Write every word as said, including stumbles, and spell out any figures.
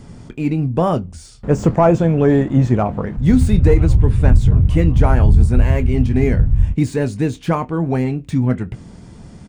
eating bugs. It's surprisingly easy to operate. U C Davis professor Ken Giles is an ag engineer. He says this chopper weighing two hundred